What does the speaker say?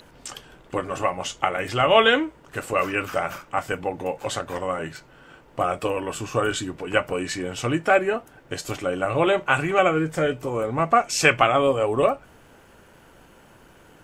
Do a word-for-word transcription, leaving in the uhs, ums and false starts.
Pues nos vamos a la isla Golem, que fue abierta hace poco, ¿os acordáis? Para todos los usuarios y ya podéis ir en solitario. Esto es la isla Golem, arriba a la derecha del todo del mapa, separado de Auroa.